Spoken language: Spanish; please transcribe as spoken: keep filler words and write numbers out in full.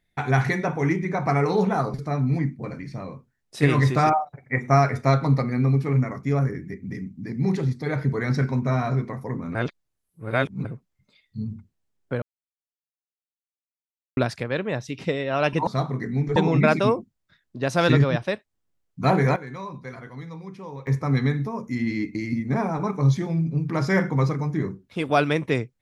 la agenda política para los dos lados está muy polarizado. Creo Sí, que sí, está, sí. está, está contaminando mucho las narrativas de, de- de- de muchas historias que podrían ser contadas de otra forma, ¿no? Real, real, claro. Mm. Pero las que verme, así que ahora que O sea, porque el mundo es tengo un buenísimo. rato, ya sabes lo Sí, que voy a sí. hacer. Dale, dale, no, te la recomiendo mucho esta Memento y, y nada, Marcos, ha sido un, un placer conversar contigo. Igualmente.